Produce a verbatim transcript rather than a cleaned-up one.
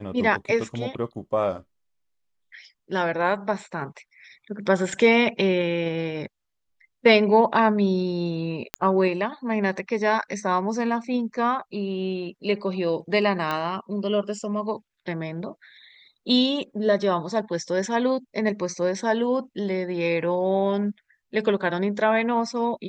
Se nota un Mira, poquito es como que preocupada. la verdad bastante. Lo que pasa es que eh, tengo a mi abuela, imagínate que ya estábamos en la finca y le cogió de la nada un dolor de estómago tremendo y la llevamos al puesto de salud. En el puesto de salud le dieron, le colocaron intravenoso